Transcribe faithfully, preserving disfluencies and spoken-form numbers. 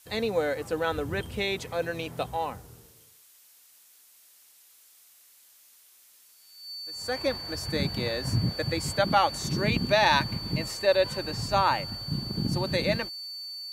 Anywhere, it's around the rib cage underneath the arm. The second mistake is that they step out straight back instead of to the side. So what they end up